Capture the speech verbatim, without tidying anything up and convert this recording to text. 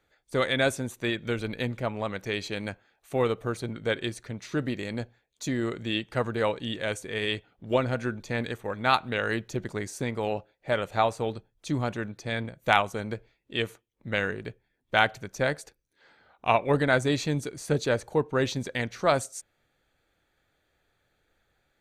So in essence, the, there's an income limitation for the person that is contributing to the Coverdell E S A. One hundred ten if we're not married, typically single head of household. Two hundred ten thousand if married. Back to the text. Uh, organizations such as corporations and trusts